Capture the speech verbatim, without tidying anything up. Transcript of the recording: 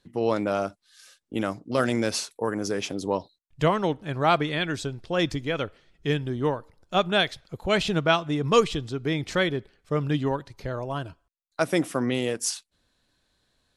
people and, uh, you know, learning this organization as well. Darnold and Robbie Anderson played together in New York. Up next, a question about the emotions of being traded from New York to Carolina. I think for me, it's